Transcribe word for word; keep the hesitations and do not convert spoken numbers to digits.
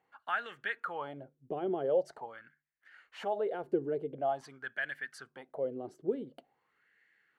I love Bitcoin, buy my altcoin. Shortly after recognizing the benefits of Bitcoin last week,